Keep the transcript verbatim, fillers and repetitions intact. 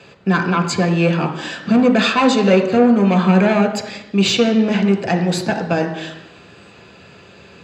نعطيها إياها، وهن بحاجة ليكونوا مهارات مشان مهنة المستقبل.